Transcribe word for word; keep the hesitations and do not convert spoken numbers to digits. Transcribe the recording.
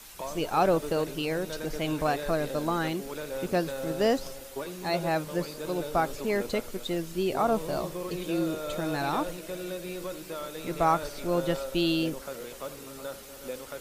the autofilled here to the same black color as the line, because for this, I have this little box here ticked, which is the autofill. If you turn that off, your box will just be